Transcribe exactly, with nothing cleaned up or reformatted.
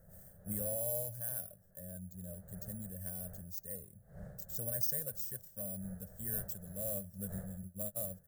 we all have and, you know, continue to have to this day. So when I say let's shift from the fear to the love, living in love,